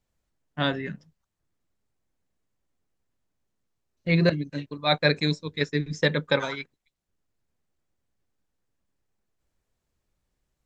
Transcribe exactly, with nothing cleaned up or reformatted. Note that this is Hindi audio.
हाँ जी हाँ जी। एकदम एकदम बुलवा करके उसको कैसे भी सेटअप करवाइए।